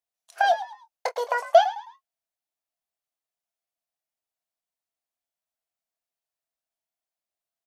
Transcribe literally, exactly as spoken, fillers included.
受け取って。